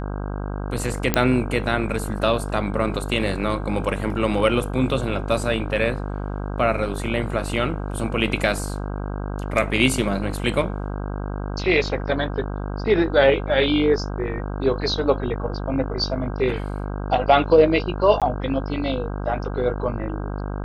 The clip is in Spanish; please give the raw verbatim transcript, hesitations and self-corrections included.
Pues es que tan, qué tan resultados tan prontos tienes, ¿no? Como por ejemplo mover los puntos en la tasa de interés para reducir la inflación, pues son políticas rapidísimas, ¿me explico? Sí, exactamente. Sí, ahí, ahí este, digo que eso es lo que le corresponde precisamente al Banco de México, aunque no tiene tanto que ver con el